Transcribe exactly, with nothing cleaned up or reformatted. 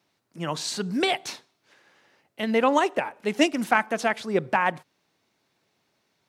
you know, submit. And they don't like that. They think, in fact, that's actually a bad thing.